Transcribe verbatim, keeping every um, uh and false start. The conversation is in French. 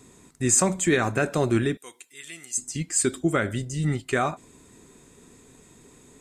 Des sanctuaires datant de l'époque hellénistique se trouvent à Vidinica.